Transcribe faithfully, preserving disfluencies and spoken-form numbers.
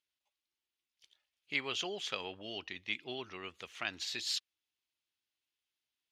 He was also awarded the Order of the Franciscan.